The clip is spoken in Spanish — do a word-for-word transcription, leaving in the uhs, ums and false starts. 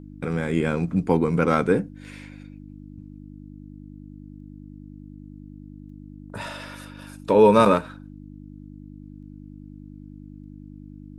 ahí un, un poco, en verdad, ¿eh? Todo o nada.